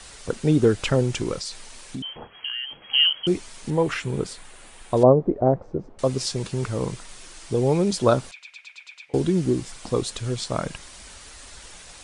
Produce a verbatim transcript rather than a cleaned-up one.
but neither turned to us. Motionless along the axis of the sinking cone, the woman's left, holding Ruth close to her side.